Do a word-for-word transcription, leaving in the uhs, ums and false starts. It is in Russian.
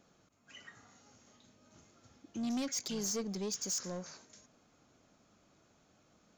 немецкий язык двести слов